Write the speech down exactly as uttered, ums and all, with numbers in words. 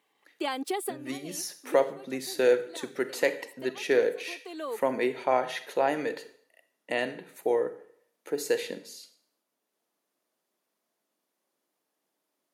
These probably served to protect the church from a harsh climate and for processions.